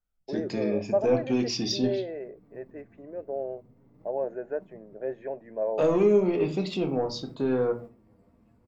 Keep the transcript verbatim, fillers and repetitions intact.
Oui, C'était, bah, c'était apparemment, un il peu était excessif. filmé, il était filmé dans Ouarzazate, une région du Maroc. Ah oui, oui, oui, effectivement, c'était euh,